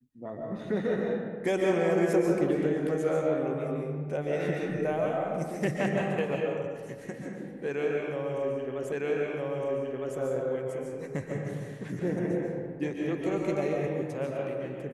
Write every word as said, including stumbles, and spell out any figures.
Vamos. Carlos, me da risa porque yo también pasaba por lo mismo. También intentaba, pero, pero era un once, si lo pasaba, pero era un once, si lo pasaba vergüenzas. Yo, yo creo que nadie me escuchaba, felizmente.